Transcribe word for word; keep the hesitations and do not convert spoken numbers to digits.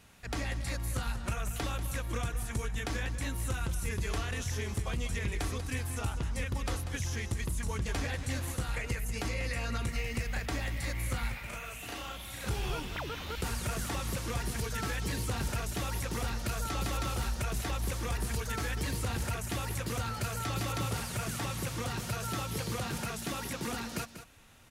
Пятница, расслабься, брат, сегодня пятница. Все дела решим в понедельник с утреца. Некуда спешить, ведь сегодня пятница. Конец недели, а на мне нет пятница. Расслабься, брат, сегодня пятница. Расслабься, брат, расслабься, расслабься, брат, сегодня пятница. Расслабься, брат, расслабься, расслабься, брат, расслабься, брат, расслабься, брат.